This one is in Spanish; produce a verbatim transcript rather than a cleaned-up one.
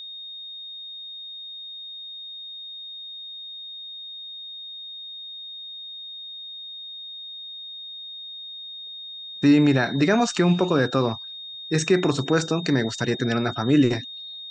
Sí, mira, digamos que un poco de todo. Es que por supuesto que me gustaría tener una familia.